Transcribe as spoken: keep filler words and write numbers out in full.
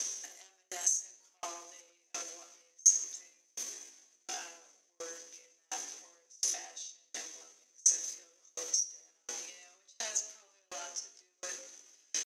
evanescent quality of what makes something uh, work in that porous fashion and what makes it feel closed in, you know, which has probably a lot to do with